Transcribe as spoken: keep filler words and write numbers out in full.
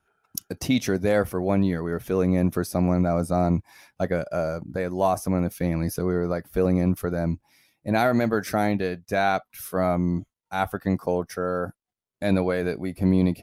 a teacher there for one year. We were filling in for someone that was on like a, uh, they had lost someone in the family. So we were like filling in for them. And I remember trying to adapt from African culture and the way that we communicate